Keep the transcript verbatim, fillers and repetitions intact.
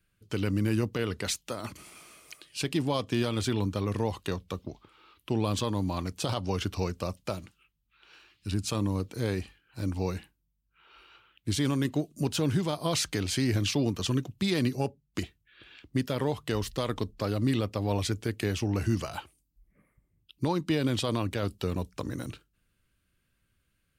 Teleminen jo pelkästään. Sekin vaatii aina silloin tällöin rohkeutta, kun tullaan sanomaan, että sähän voisit hoitaa tämän. Ja sitten sanoo, että ei, en voi. Niin siinä on niinku, mutta se on hyvä askel siihen suuntaan. Se on niinku pieni oppi, mitä rohkeus tarkoittaa ja millä tavalla se tekee sulle hyvää. Noin pienen sanan käyttöön ottaminen.